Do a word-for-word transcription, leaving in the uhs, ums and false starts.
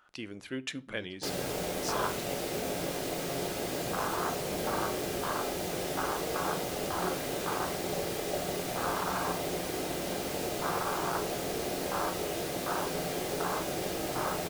Even threw two pennies.